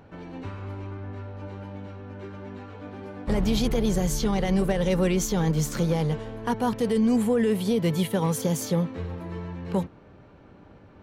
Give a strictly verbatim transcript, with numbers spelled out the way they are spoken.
La digitalisation et la nouvelle révolution industrielle apportent de nouveaux leviers de différenciation. Pour